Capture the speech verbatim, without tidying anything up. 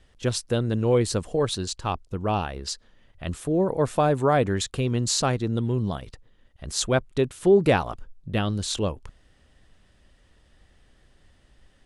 Just then the noise of horses topped the rise, and four or five riders came in sight in the moonlight, and swept at full gallop down the slope.